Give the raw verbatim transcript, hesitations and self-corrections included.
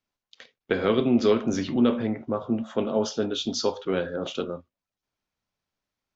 Behörden sollten sich unabhängig machen von ausländischen Softwareherstellern.